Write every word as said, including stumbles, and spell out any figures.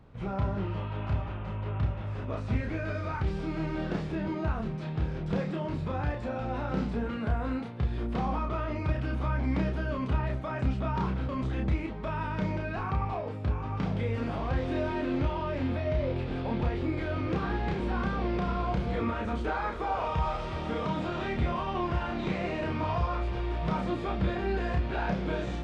Plan, was hier gewachsen ist im Land, trägt uns weiter Hand in Hand. V H-Bank, Mittelfranken, Mittel- und Raiffeisenspar und Kreditbank Lauf gehen heute einen neuen Weg und brechen gemeinsam auf. Gemeinsam stark vor Ort, für unsere Region an jedem Ort. Was uns verbindet, bleibt bestehen.